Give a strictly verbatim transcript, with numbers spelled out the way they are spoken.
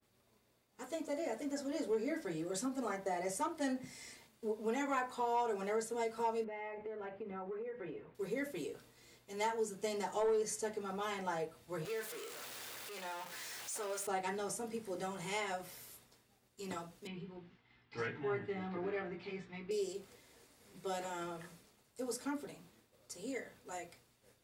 I think that is. I think that's what it is. We're here for you, or something like that. It's something. Whenever I called, or whenever somebody called me back, they're like, you know, we're here for you. We're here for you. And that was the thing that always stuck in my mind. Like, we're here for you. You know. So it's like, I know some people don't have, you know, maybe people support them or whatever the case may be. But um, it was comforting to hear. Like,